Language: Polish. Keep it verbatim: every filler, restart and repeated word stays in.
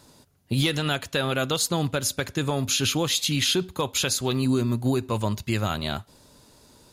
Jednak tę radosną perspektywą przyszłości szybko przesłoniły mgły powątpiewania.